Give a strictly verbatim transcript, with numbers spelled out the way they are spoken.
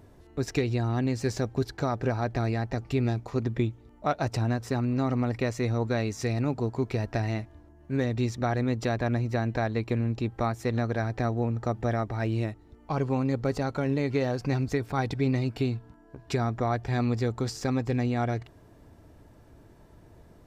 उसके यहाँ आने से सब कुछ काँप रहा था, यहाँ तक कि मैं खुद भी। और अचानक से हम नॉर्मल कैसे हो गए, ज़ेनो गोकू कहता है। मैं भी इस बारे में ज़्यादा नहीं जानता, लेकिन उनकी बात से लग रहा था वो उनका बड़ा भाई है और वो उन्हें बचा कर ले गया। उसने हमसे फाइट भी नहीं की। क्या बात है, मुझे कुछ समझ नहीं आ रहा।